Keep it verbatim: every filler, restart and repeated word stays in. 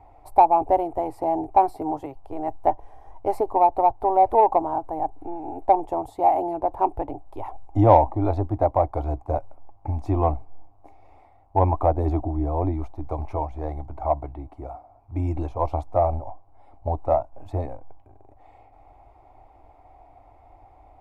vastaavaan perinteiseen tanssimusiikkiin, että esikuvat ovat tulleet ulkomailta ja mm, Tom Jonesia ja Engelbert Humperdinckia. Joo, kyllä se pitää paikkansa, että silloin voimakkaita esikuvia oli just Tom Jones ja Engelbert Humperdinck ja Beatles osastaan, mutta se